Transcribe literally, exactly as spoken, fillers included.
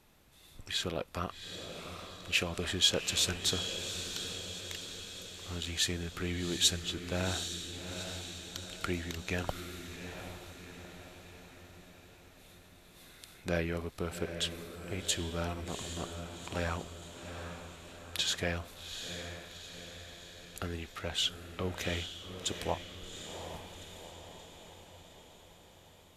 We select that. Ensure this is set to center. As you can see in the preview, it's centered there. Preview again. There you have a perfect A tool there on that, on that layout to scale. And then you press OK to plot.